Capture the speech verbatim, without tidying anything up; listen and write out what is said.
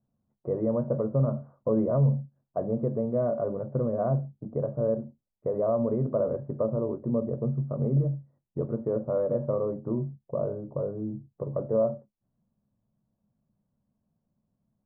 ¿Qué digamos esta persona? O digamos, alguien que tenga alguna enfermedad y quiera saber qué día va a morir para ver si pasa los últimos días con su familia. Yo prefiero saber eso, bro. ¿Y tú? ¿Cuál, cuál, por cuál te vas?